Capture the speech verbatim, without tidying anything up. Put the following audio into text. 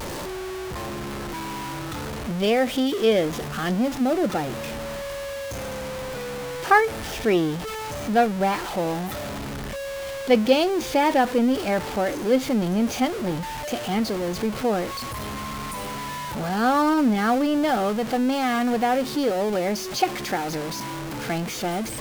There he is on his motorbike. Part three. The Rat Hole. The gang sat up in the airport listening intently to Angela's report. Well, now we know that the man without a heel wears check trousers, Frank said.